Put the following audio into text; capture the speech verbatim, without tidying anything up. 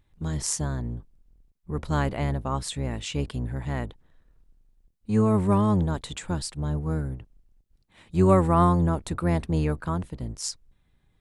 "My son," replied Anne of Austria, shaking her head, "you are wrong not to trust my word. You are wrong not to grant me your confidence.